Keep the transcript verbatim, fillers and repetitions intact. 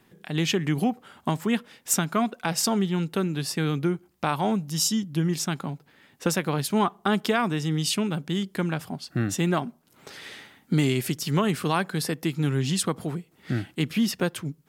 à l'échelle du groupe, enfouir cinquante à cent millions de tonnes de C O deux par an d'ici deux mille cinquante. Ça, ça correspond à un quart des émissions d'un pays comme la France. Mmh. C'est énorme. Mais effectivement, il faudra que cette technologie soit prouvée. Mmh. Et puis, c'est pas tout.